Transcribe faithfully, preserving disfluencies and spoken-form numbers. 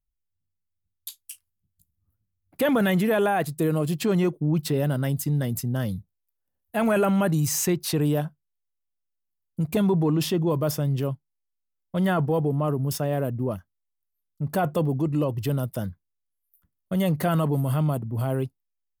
Kemgbe Naijiria laghachitere n'ọchịchị onye kwuo uche ya na nineteen ninety-nine, enweela mmadụ ise chịrị ya. Nke mbụ bụ Olusegun Obasanjo, onye abụọ bụ Umaru Musa Yar'Adua, nke atọ bụ Goodluck Jonathan, onye nke anọ bụ Muhammadu Buhari.